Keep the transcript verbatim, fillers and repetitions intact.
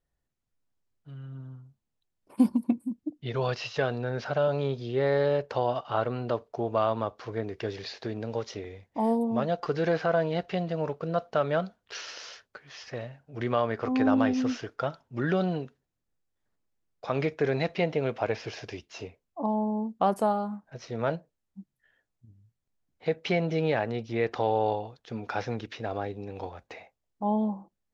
음, 이루어지지 않는 사랑이기에 더 아름답고 마음 아프게 느껴질 수도 있는 거지. 어, 만약 그들의 사랑이 해피엔딩으로 끝났다면, 글쎄, 우리 마음에 그렇게 남아 음, 있었을까? 물론 관객들은 해피엔딩을 바랬을 수도 있지. 어, 맞아. 하지만 해피엔딩이 아니기에 더 좀 가슴 깊이 남아 있는 것 같아. 어,